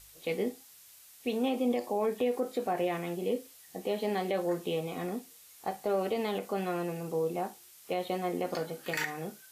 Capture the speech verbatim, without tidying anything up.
വെച്ചത്. പിന്നെ ഇതിൻ്റെ ക്വാളിറ്റിയെക്കുറിച്ച് പറയുകയാണെങ്കിൽ അത്യാവശ്യം നല്ല ക്വാളിറ്റി തന്നെയാണ്. അത്ര ഒരു നിലക്കൊന്നും അങ്ങനെയൊന്നും പോവില്ല. അത്യാവശ്യം നല്ല പ്രൊജക്റ്റ് തന്നെയാണ്.